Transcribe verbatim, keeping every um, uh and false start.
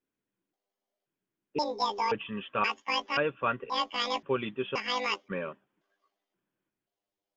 In der deutschen Staatspartei fand er keine politische Heimat mehr.